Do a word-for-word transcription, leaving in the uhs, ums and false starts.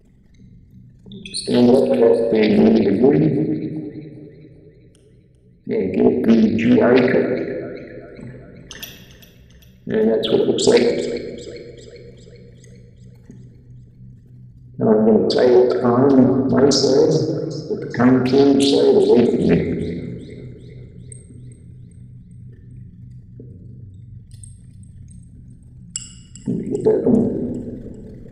G I code. And that's what it looks like. Now I'm going to type on my side, with the contour side away from me. Get that one.